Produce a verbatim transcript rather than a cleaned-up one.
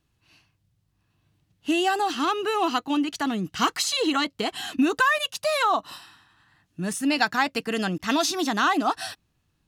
部屋の半分を運んできたのにタクシー拾えって迎えに来てよ。娘が帰ってくるのに楽しみじゃないの？